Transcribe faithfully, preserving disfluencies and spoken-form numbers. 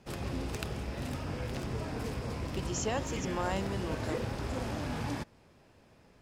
пятьдесят седьмая минута.